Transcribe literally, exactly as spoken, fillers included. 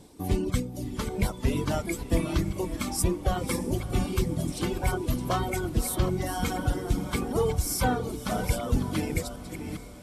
Na beira do tempo, sentado no rio, girando para me sonhar.